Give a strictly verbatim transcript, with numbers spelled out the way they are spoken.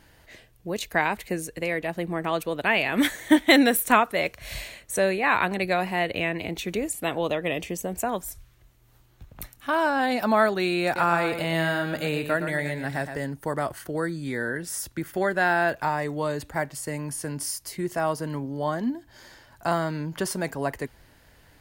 witchcraft, because they are definitely more knowledgeable than I am in this topic. So yeah, I'm going to go ahead and introduce them. Well, they're going to introduce themselves. Hi, I'm Arlie. Yeah, I am a Gardnerian. I have been for about four years. Before that, I was practicing since two thousand one. Um, just some eclectic.